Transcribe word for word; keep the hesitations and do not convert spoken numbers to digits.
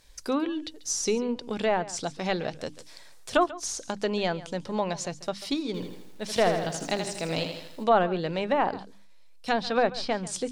Skuld, synd och rädsla för helvetet, trots att den egentligen på många sätt var fin med föräldrar som älskar mig och bara ville mig väl. Kanske var jag ett känsligt